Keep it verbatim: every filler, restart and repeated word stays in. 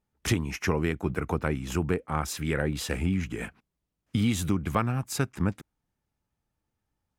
při níž člověku drkotají zuby a svírají se hýždě. Jízdu dvanáct set metrů